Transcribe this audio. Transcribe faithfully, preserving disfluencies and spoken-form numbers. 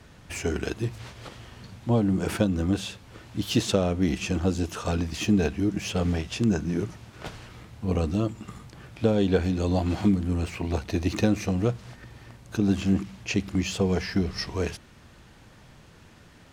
söyledi. Malum Efendimiz iki sahabi için, Hazreti Halid için de diyor, Üsame için de diyor. Orada La ilahe illallah Muhammedun Resulullah dedikten sonra kılıcını çekmiş savaşıyor.